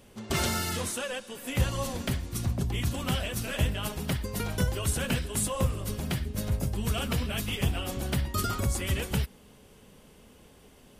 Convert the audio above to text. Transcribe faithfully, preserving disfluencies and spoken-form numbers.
Yo seré tu cielo y tú la estrella, yo seré tu sol, tú la luna llena, seré tu